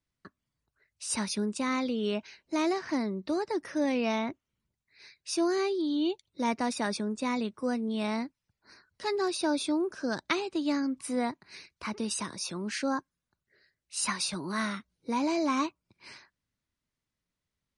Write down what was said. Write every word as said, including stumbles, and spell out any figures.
小熊家里来了很多的客人。熊阿姨来到小熊家里过年，看到小熊可爱的样子，她对小熊说：“小熊啊，来来来，